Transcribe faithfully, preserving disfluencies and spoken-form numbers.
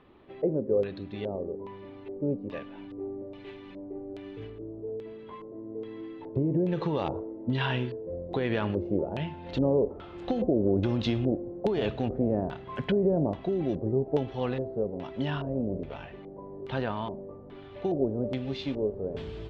အိမ်မပြောတဲ့သူတရားလို့တွေးကြည့်လိုက်ပါဒီတွင်းတစ်ခုကအများကြီးကွဲပြားမှုရှိပါတယ်ကျွန်တော်တို့ကိုယ့်ကိုယ်ကိုယုံကြည်မှုကိုယ့်ရဲ့ confidence အတွေ့အကြုံမှာကိုယ့်ကိုဘယ်လိုပုံဖော်လဲဆိုတော့ပုံမှာအများကြီးမူတည်ပါတယ်ဒါကြောင့်ကိုယ့်ကိုယုံကြည်မှုရှိဖို့ဆိုရင်